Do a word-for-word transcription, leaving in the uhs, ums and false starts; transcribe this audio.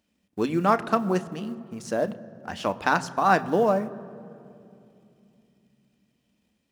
"Will you not come with me?" he said. "I shall pass by Blois."